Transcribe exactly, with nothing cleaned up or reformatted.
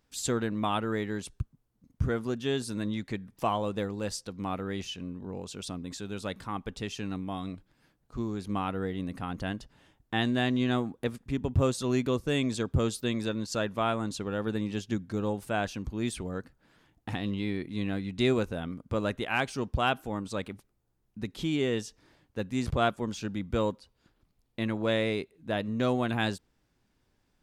certain moderators' privileges, and then you could follow their list of moderation rules or something. So there's like competition among who is moderating the content. And then, you know, if people post illegal things or post things that incite violence or whatever, then you just do good old-fashioned police work, and you, you know, you deal with them. But, like, the actual platforms, like, if the key is that these platforms should be built in a way that no one has